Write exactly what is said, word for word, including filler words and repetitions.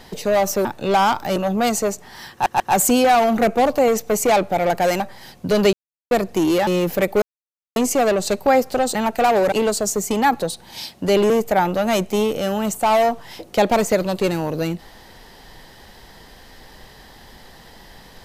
De hecho, hace la, en unos meses hacía un reporte especial para la cadena donde advertía eh, frecuencia de los secuestros en la que labora y los asesinatos del magistrado en Haití, en un estado que al parecer no tiene orden.